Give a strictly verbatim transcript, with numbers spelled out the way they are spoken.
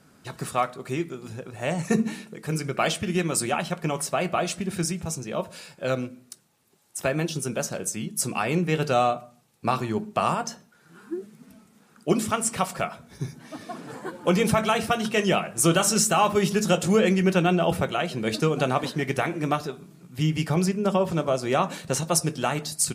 Ich habe gefragt, okay, hä? Können Sie mir Beispiele geben? Also ja, ich habe genau zwei Beispiele für Sie, passen Sie auf. Ähm, zwei Menschen sind besser als Sie. Zum einen wäre da Mario Barth und Franz Kafka. Und den Vergleich fand ich genial. So, das ist da, wo ich Literatur irgendwie miteinander auch vergleichen möchte. Und dann habe ich mir Gedanken gemacht, wie, wie kommen Sie denn darauf? Und dann war so, ja, das hat was mit Leid zu